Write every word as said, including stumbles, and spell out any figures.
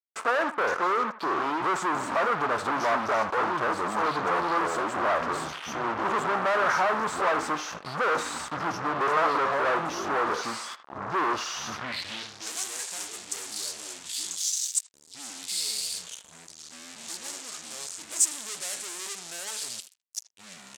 Fanfare. Fanfare. Versus other domestic lockdown protests for the January sixth riots. Because no matter how you slice it, this does not look like choice. This Let's go back a little more.